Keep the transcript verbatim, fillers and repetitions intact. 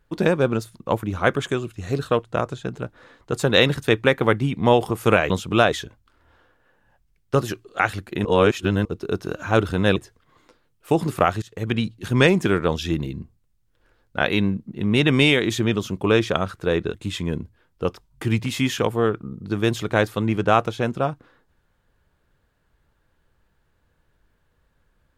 We hebben het over die hyperscalers, of die hele grote datacentra. Dat zijn de enige twee plekken waar die mogen verrijden, onze beleizen. Dat is eigenlijk in Oosten het, het huidige Nederland. De volgende vraag is, hebben die gemeenten er dan zin in? Nou, in, in Middenmeer is inmiddels een college aangetreden, verkiezingen, dat kritisch is over de wenselijkheid van nieuwe datacentra.